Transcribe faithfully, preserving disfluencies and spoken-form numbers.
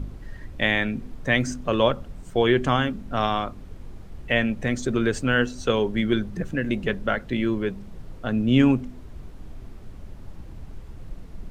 And thanks a lot for your time. Uh, and thanks to the listeners. So we will definitely get back to you with a new